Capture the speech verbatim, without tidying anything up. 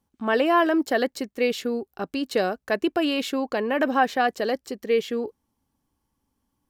मलयाळम् चलच्चित्रेषु अपि च कतिपयेषु कन्नडभाषा चलच्चित्रेषु